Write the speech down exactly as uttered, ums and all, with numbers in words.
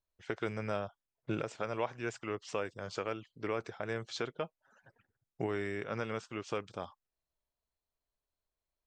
الفكرة ان انا للاسف انا لوحدي ماسك الويب سايت، يعني شغال دلوقتي حاليا في شركة وانا اللي ماسك الويب سايت بتاعها.